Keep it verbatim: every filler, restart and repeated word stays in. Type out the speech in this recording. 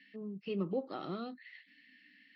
Ừm, khi mà book ở